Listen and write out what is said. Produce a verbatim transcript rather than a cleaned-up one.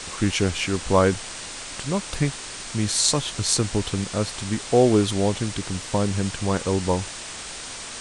creature, she replied. Do not think me such a simpleton as to be always wanting to confine him to my elbow.